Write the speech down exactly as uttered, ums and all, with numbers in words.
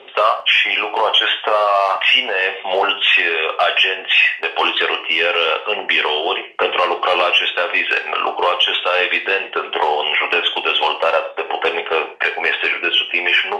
Da, și lucrul acesta ține mulți agenți de poliție rutieră în birouri pentru a lucra la aceste avize. Lucrul acesta, evident, într-un județ cu dezvoltare atât de puternică precum este județul Timiș, nu